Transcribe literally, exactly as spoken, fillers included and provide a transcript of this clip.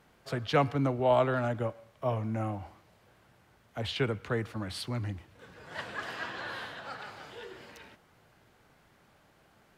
So I jump in the water and I go, oh no, I should have prayed for my swimming.